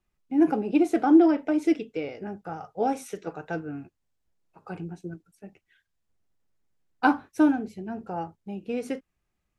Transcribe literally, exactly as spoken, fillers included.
で、なんかイギリスバンドがいっぱいいすぎて、なんかオアシスとか多分わかります。なんかさっき、あ、そうなんですよ。なんか、ね、イギリス